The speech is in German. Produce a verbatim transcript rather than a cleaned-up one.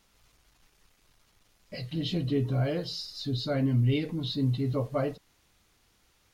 Etliche Details zu seinem Leben sind jedoch weiter